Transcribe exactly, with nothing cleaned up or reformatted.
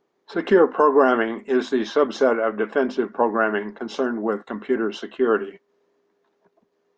Secure programming is the subset of defensive programming concerned with computer security.